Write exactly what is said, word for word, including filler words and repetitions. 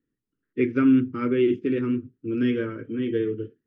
Exam आ गई, इसके लिए हम नहीं गए नहीं गए उधर।